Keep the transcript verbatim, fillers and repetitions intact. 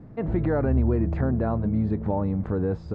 Can't figure out any way to turn down the music volume for this.